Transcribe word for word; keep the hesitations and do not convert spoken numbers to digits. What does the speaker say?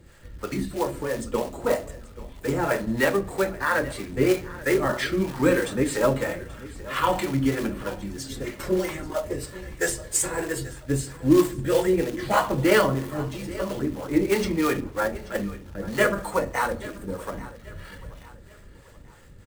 But these four friends don't quit. They have a never quit attitude. They they are true gritters, and they say, okay, how can we get him in front of Jesus? So they pull him up this this side of this this roof building, and they drop him down in front of Jesus. Unbelievable. In, ingenuity, right? A, a never quit attitude for their friend.